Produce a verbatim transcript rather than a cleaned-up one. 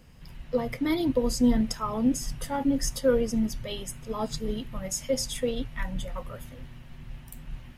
Like many Bosnian towns, Travnik's tourism is based largely on its history and geography.